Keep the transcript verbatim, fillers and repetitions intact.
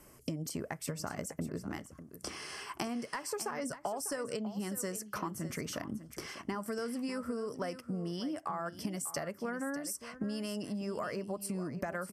into exercise and movement. And exercise also enhances concentration. Now, for those of you who, like me, are kinesthetic learners, meaning you are able to better